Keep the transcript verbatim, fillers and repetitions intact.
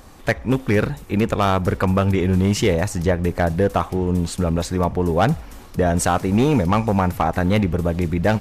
Tek nuklir ini telah berkembang di Indonesia ya sejak dekade tahun sembilan belas lima puluhan, dan saat ini memang pemanfaatannya di berbagai bidang